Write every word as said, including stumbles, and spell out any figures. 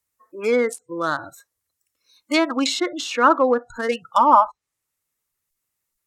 is love, then we shouldn't struggle with putting off